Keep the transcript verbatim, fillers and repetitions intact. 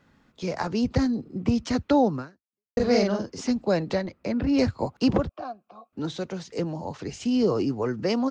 que habitan dicha toma de terreno se encuentran en riesgo. Y por tanto, nosotros hemos ofrecido y volvemos